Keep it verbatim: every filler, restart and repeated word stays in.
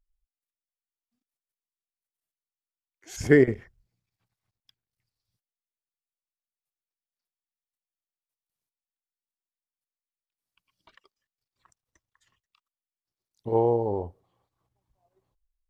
Sí, oh,